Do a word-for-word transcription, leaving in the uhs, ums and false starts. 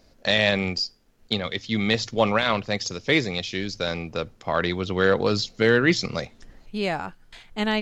And, you know, if you missed one round thanks to the phasing issues, then the party was where it was very recently. Yeah. And I,